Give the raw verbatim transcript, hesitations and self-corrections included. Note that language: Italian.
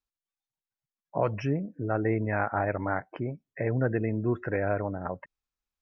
Oggi l'Alenia Aermacchi è una delle industrie aeronautiche